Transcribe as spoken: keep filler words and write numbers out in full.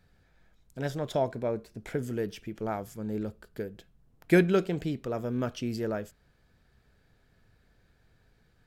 And let's not talk about the privilege people have when they look good. Good-looking people have a much easier life.